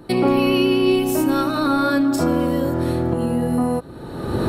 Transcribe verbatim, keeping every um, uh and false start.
Peace until